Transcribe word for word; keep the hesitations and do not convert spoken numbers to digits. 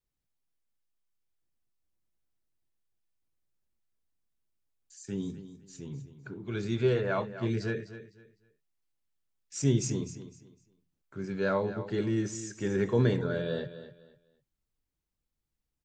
Sim, sim. Inclusive é algo que eles. Sim, sim. Inclusive é algo que eles, que eles recomendam. É,